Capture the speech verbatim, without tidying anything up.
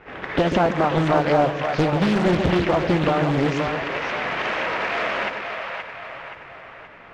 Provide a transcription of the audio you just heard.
deshalb machen, weil er so riesenflug auf den Beinen ist.